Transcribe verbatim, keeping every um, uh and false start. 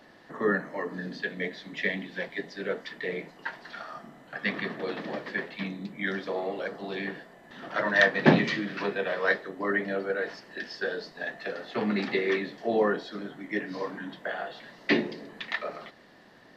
current ordinance and make some changes that gets it up to date. Um, I think it was, what, fifteen years old, I believe. I don't have any issues with it. I like the wording of it. I, it says that uh, so many days or as soon as we get an ordinance passed. Uh,